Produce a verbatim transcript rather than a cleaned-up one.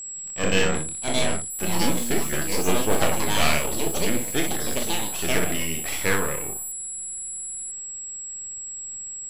And then, and then the yeah, new figure, so those will have new dials. The new figure is going to be Harrow.